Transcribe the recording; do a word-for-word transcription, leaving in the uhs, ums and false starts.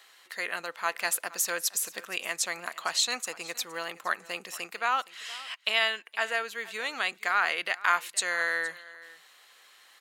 create another podcast episode specifically answering that question, because I think it's a really important thing to think about. And as I was reviewing my guide after